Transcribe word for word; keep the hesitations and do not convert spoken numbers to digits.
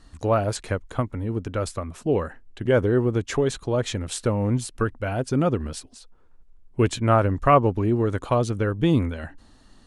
Glass kept company with the dust on the floor, together with a choice collection of stones, brickbats, and other missiles, which not improbably were the cause of their being there.